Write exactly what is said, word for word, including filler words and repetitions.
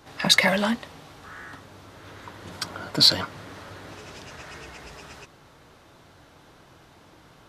How's Caroline? The same.